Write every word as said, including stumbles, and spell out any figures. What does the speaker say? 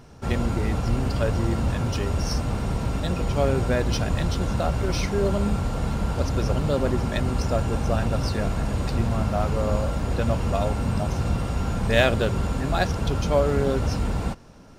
M G sieben drei sieben M Js. In total werde ich einen Engine Start durchführen. Das Besondere bei diesem Engine Start wird sein, dass wir eine Klimaanlage dennoch laufen lassen werden. In den meisten Tutorials